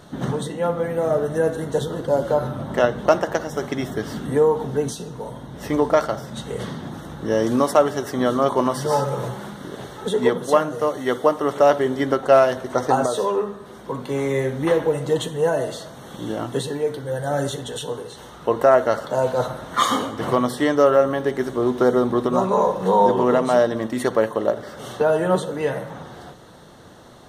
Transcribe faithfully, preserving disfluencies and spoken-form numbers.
Un señor me vino a vender a treinta soles cada caja. ¿Cuántas cajas adquiriste? Yo compré cinco. ¿Cinco cajas? Sí. Ya, y no sabes el señor, no lo conoces. No, no. ¿Y a cuánto, ¿Y a cuánto lo estabas vendiendo acá este caso? A sol, porque había cuarenta y ocho unidades. Ya. Yo sabía que me ganaba dieciocho soles. ¿Por cada caja? Cada caja. Desconociendo realmente que este producto era un producto no, no, no, de programa no, no, de alimenticio para escolares. Claro, yo no sabía.